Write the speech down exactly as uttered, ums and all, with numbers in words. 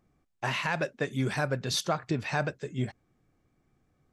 a habit that you have, a destructive habit that you have,